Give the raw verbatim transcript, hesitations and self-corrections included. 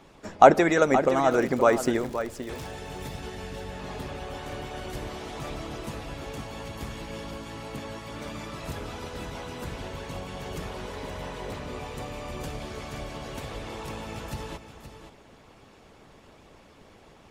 அடுத்த வீடியோல மீட் பண்ணலாம். அது வரைக்கும் bye, see you. Bye, see you.